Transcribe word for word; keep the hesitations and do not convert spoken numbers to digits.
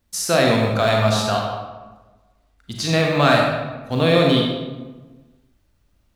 いっさいを迎えました。いちねんまえ、この世に